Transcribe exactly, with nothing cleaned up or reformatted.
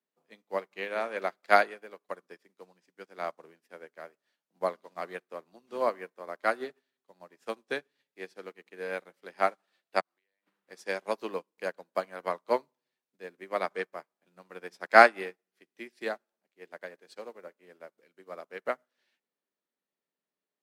en cualquiera de las calles de los cuarenta y cinco municipios de la provincia de Cádiz. Un balcón abierto al mundo, abierto a la calle, con horizonte, y eso es lo que quiere reflejar también ese rótulo que acompaña el balcón del Viva la Pepa, el nombre de esa calle ficticia. Aquí es la calle Tesoro, pero aquí es la, el Viva la Pepa.